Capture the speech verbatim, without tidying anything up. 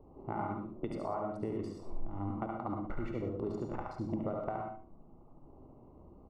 um, bits of items. They're just, um, I, I'm pretty sure they're blister packs and things like that.